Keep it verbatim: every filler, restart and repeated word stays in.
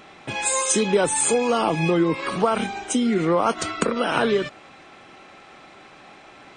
тебя славную квартиру отправит.